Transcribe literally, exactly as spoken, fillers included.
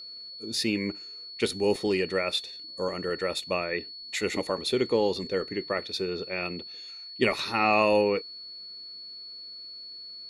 seem just woefully addressed or under-addressed by traditional pharmaceuticals and therapeutic practices, and, you know, how